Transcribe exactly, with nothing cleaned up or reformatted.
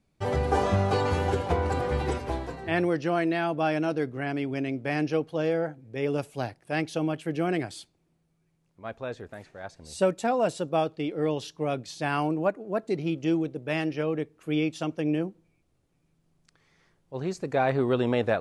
And we're joined now by another Grammy-winning banjo player, Bela Fleck. Thanks so much for joining us. My pleasure. Thanks for asking me. So tell us about the Earl Scruggs sound. What, what did he do with the banjo to create something new? Well, he's the guy who really made that